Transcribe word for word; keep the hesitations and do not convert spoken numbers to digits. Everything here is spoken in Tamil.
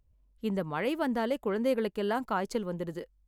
இந்த மழை வந்தாலே குழந்தைகளுக்கெல்லாம் காய்ச்சல் வந்துடுது.